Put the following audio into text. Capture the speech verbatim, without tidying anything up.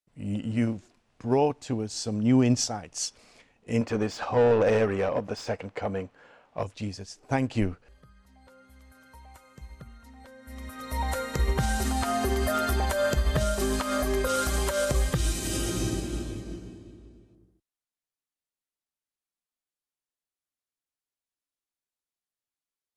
you've brought to us some new insights into this whole area of the second coming of Jesus. Thank you.